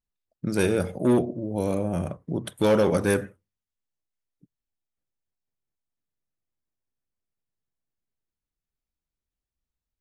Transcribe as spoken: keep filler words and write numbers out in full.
زي حقوق و... وتجارة وآداب.